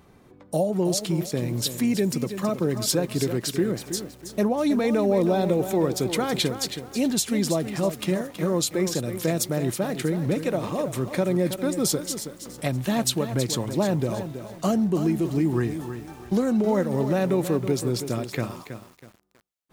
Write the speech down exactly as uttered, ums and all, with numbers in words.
All those key things feed into the proper executive experience. And while you may know Orlando for its attractions, industries like healthcare, aerospace, and advanced manufacturing make it a hub for cutting-edge businesses. And that's what makes Orlando unbelievably real. Learn more at orlando for business dot com.